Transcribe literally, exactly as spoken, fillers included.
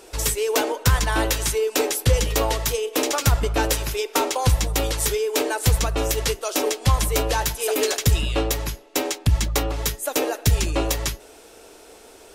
C'est ouais mon analyser, moi expérimenter. Maman peut catifer, pas bon pour vite tuer. Ouais la sauce pas disait t'es ton chauffement c'est gâté. Ça fait la tire, ça fait la tire.